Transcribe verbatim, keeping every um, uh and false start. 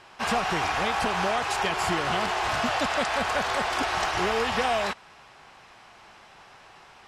Kentucky. Wait till March gets here, huh? Here we go.